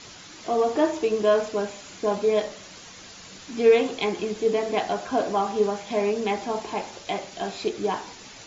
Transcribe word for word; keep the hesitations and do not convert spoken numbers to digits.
A worker's fingers were severed during an incident that occurred while he was carrying metal pipes at a shipyard.